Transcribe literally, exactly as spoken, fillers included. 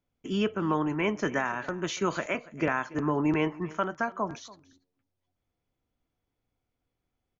De iepen Monumintedagen besjogge ek graach de monuminten fan 'e takomst.